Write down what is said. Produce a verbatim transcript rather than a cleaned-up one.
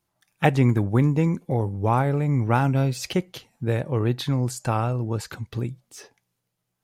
Adding the winding or whirling roundhouse kick, the original style was complete.